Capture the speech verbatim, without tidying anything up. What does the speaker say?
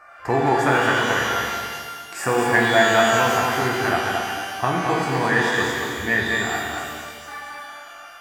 投獄されたことで奇想天外なその作風から反骨の絵師としてイメージがあります。